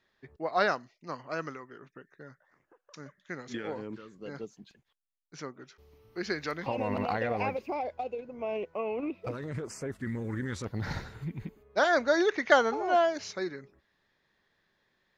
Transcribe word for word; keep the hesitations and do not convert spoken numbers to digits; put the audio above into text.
Well, I am. No, I am a little bit with Brick. Yeah. yeah who knows? Yeah, oh, does, that yeah. doesn't change. It's all good. What are you saying, Johnny? Hold on, I gotta like... avatar other than my own. I think I'm gonna hit safety mode. Give me a second. Damn, go! You looking kind of nice. How you doing?